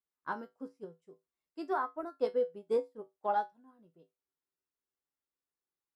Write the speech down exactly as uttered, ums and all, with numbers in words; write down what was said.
आमे खुशी अछु किंतु आपण केबे विदेश रु कलाधन आनिबे